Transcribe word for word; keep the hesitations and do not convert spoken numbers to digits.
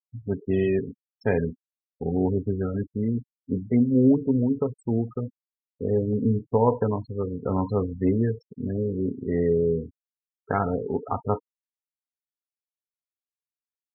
Porque, sério, o refrigerante ele tem muito, muito açúcar, é, entope as nossas, as nossas veias, né? É, cara, o- atra-